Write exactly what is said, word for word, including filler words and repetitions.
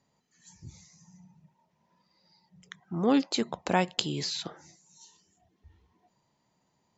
мультик про кису